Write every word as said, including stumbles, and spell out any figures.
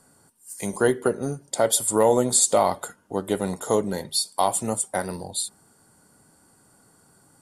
In Great Britain, types of rolling stock were given code names, often of animals.